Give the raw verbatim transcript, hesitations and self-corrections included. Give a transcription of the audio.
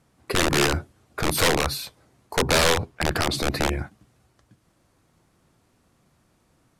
Cambria, Consolas, Corbel and Constantia.